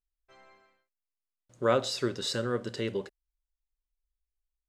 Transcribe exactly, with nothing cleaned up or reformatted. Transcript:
Routes through the center of the table.